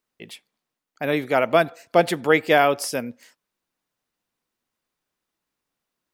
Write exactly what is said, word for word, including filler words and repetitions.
I know you've got a bunch bunch of breakouts and